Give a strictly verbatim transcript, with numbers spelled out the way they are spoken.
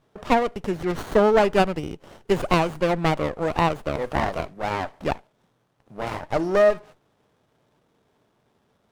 pilot because your sole identity is as their mother or as their father. Wow. Yeah. Wow. I love